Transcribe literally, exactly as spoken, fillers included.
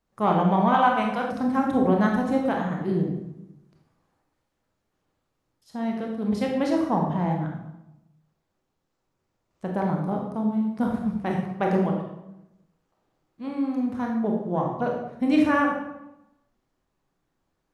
ก่อนเรามองว่าราเมงก็ค่อนข้างถูกแล้วนะถ้าเทียบกับอาหารอื่นใช่ก็คือไม่ใช่ไม่ใช่ของแพงอะแต่ตอนหลังก็ก็ไม่ก็ไปไปกันหมดอืมพันบวกบวกก็ทีนี้ค่ะ